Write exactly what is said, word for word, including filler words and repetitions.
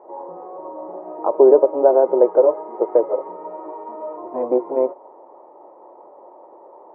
आपको वीडियो पसंद आ रहा है तो लाइक करो, सब्सक्राइब करो। इसमें बीच में